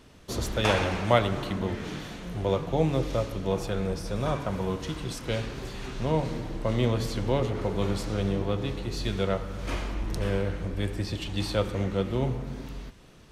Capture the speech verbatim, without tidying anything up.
Состояние маленький был, была комната, тут была цельная стена, там была учительская. Но по милости Божией, по благословению владыки Сидора, в две тысячи десятом году